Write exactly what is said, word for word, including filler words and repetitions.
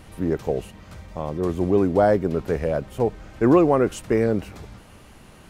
vehicles. Uh, there was a Willy Wagon that they had. So they really want to expand